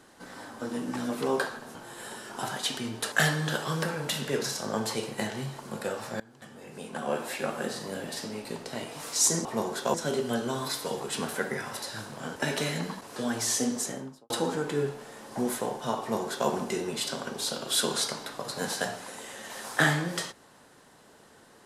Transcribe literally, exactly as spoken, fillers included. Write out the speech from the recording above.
on another vlog. I've actually been, and I'm going to be able to start. I'm taking Ellie, my girlfriend, and we're meeting up with a few others, and you know, it's going to be a good day. Since vlogs, since I did my last vlog, which is my February half term one, again, why since then? I told you I'd do more vlog, part vlogs, but I wouldn't do them each time, so I was sort of stuck to what I was going to say. And